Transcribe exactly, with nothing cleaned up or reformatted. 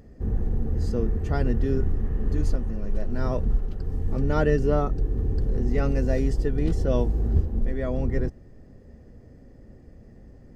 So trying to do do something like that. Now, I'm not as uh as young as I used to be, so maybe I won't get as